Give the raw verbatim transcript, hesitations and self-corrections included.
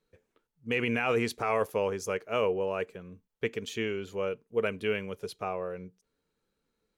maybe now that he's powerful, he's like, oh, well, I can pick and choose what, what I'm doing with this power. And